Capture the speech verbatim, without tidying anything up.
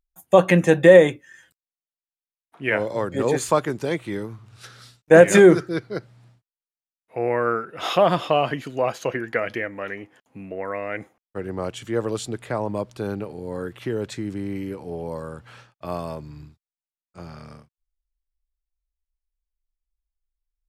fucking today. Yeah. Or, or no just, fucking thank you. That yeah. too. Or, haha, you lost all your goddamn money, moron. Pretty much. If you ever listen to Callum Upton or Kira T V or um, uh,